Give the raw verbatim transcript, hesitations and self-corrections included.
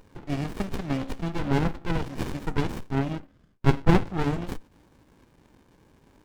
e recentemente condenado pela Justiça da Espanha a quatro anos